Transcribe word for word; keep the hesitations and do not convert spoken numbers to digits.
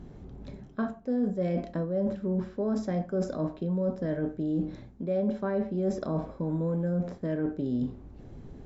After that, I went through four cycles of chemotherapy, then five years of hormonal therapy.